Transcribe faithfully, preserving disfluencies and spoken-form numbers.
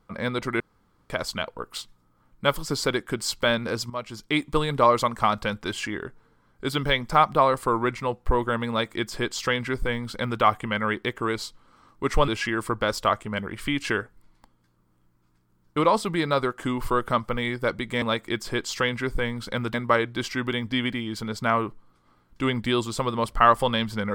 and the traditional broadcast networks. Netflix has said it could spend as much as eight billion dollars on content this year. It's been paying top dollar for original programming like its hit Stranger Things and the documentary Icarus, which won this year for Best Documentary Feature. It would also be another coup for a company that began like its hit Stranger Things and the by distributing D V Ds and is now doing deals with some of the most powerful names in entertainment.